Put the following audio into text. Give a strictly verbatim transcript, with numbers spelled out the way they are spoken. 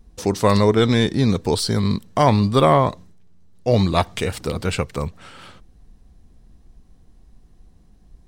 fortfarande, och den är inne på sin andra omlack efter att jag köpte den.